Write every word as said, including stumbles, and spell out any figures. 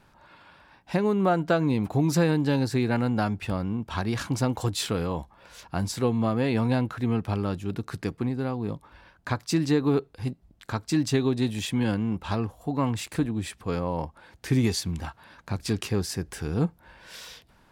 행운만땅님, 공사 현장에서 일하는 남편 발이 항상 거칠어요. 안쓰러운 마음에 영양크림을 발라주어도 그때뿐이더라고요. 각질 제거, 각질 제거제 주시면 발 호강시켜주고 싶어요. 드리겠습니다. 각질 케어 세트.